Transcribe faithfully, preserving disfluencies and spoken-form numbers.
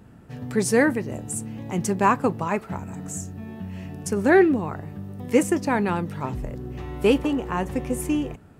preservatives, and tobacco byproducts. To learn more, visit our nonprofit, Vaping Advocacy